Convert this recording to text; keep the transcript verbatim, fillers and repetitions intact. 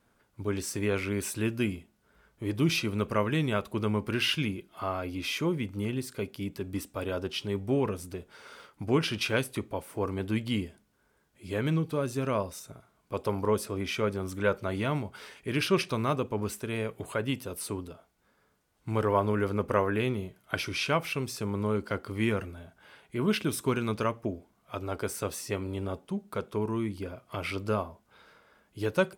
Были свежие следы, ведущие в направлении, откуда мы пришли, а еще виднелись какие-то беспорядочные борозды, большей частью по форме дуги. Я минуту озирался, потом бросил еще один взгляд на яму и решил, что надо побыстрее уходить отсюда. Мы рванули в направлении, ощущавшемся мною как верное, и вышли вскоре на тропу, однако совсем не на ту, которую я ожидал. Я так